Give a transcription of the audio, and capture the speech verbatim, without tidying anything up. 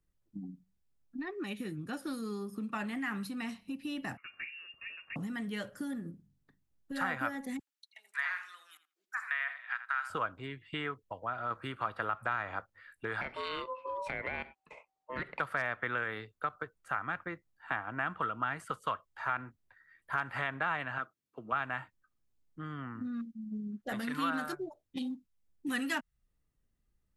อืมนั่นหมายถึงก็คือคุณปอนแนะนำใช่ไหมให้พี่แบบให้มันเยอะขึ้นเพื่อใช่ครับเพื่อจะให้ในกลางลงอย่างนี้ป่ะในอัตราส่วนที่พี่บอกว่าเออพี่พอจะรับได้ครับหรือให้พี่สามารถลดกาแฟไปเลยก็ไปสามารถไปหาน้ำผลไม้สดๆทานทานแทนได้นะครับผมว่านะอืมอืมแต่บางทีอย่างเช่นว่า มันก็เหมือนกับ